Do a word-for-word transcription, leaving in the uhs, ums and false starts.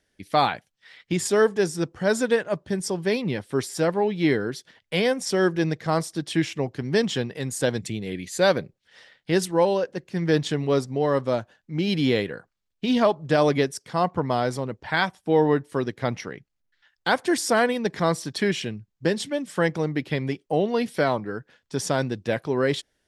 Five. He served as the president of Pennsylvania for several years and served in the Constitutional Convention in seventeen eighty-seven. His role at the convention was more of a mediator. He helped delegates compromise on a path forward for the country. After signing the Constitution, Benjamin Franklin became the only founder to sign the Declaration